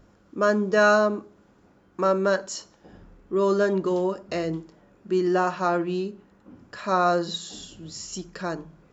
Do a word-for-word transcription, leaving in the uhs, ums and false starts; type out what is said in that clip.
Mardan Mamat, Roland Goh and Bilahari Kausikan.